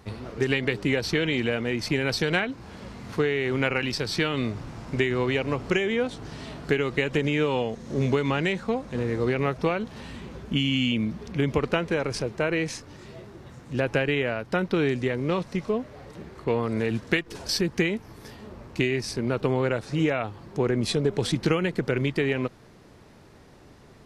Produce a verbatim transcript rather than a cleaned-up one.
de la investigación y la medicina nacional. Fue una realización de gobiernos previos, pero que ha tenido un buen manejo en el gobierno actual, y lo importante de resaltar es la tarea tanto del diagnóstico con el P E T C T, que es una tomografía por emisión de positrones que permite diagnosticar